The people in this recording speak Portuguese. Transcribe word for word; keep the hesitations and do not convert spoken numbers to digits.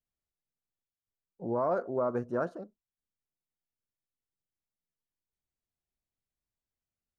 O, Al- o Albert Einstein?